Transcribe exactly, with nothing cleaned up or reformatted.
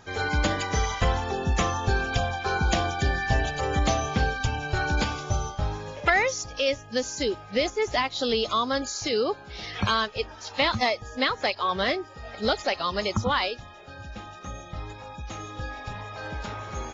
First is the soup. This is actually almond soup. Um, it, uh, it smells like almond. It looks like almond. It's white.